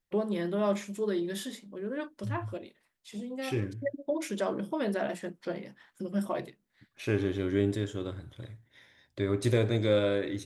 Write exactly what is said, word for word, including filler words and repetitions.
多年都要去做的一个事情，我觉得就不太合理。其实应该先是通识教育，后面再来选专业，可能会好一点。是是是，我觉得你这个说的很对。对，我记得那个以